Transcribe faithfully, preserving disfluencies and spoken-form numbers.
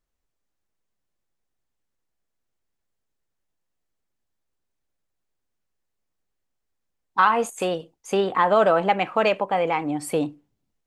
Ay, sí, sí, adoro, es la mejor época del año, sí.